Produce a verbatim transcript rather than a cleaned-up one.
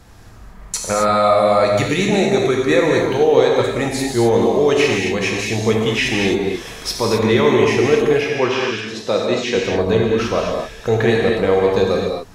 э, гибридный джи пи один, то это, в принципе, он очень-очень симпатичный, с подогревом еще. Но это, конечно, больше шестисот тысяч эта модель вышла. Конкретно прям вот этот